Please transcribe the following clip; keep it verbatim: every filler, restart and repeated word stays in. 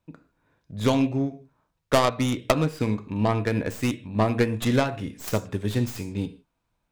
ꯖꯣꯡꯒꯨ, ꯀꯥꯕꯤ ꯑꯃꯁꯨꯡ ꯃꯥꯡꯒꯟ ꯑꯁꯤ ꯃꯥꯡꯒꯟ ꯖꯤꯂꯥꯒꯤ ꯁꯕ ꯗꯤꯚꯤꯖꯟꯁꯤꯡꯅꯤ꯫